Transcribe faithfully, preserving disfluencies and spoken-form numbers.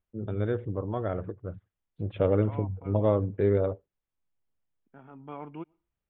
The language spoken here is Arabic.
انا ليه في البرمجة على فكرة. انت شغالين في اه ب- البرمجة بايه بقى؟ باردوينو.